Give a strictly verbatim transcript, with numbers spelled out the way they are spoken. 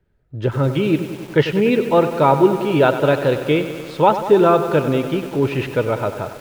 जहांगीर कश्मीर और काबुल की यात्रा करके स्वास्थ्य लाभ करने की कोशिश कर रहा था।